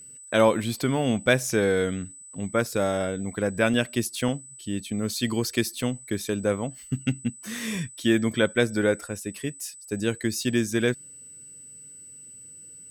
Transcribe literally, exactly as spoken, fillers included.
Alors justement, on passe, euh, on passe à, donc à la dernière question, qui est une aussi grosse question que celle d'avant, qui est donc la place de la trace écrite. C'est-à-dire que si les élèves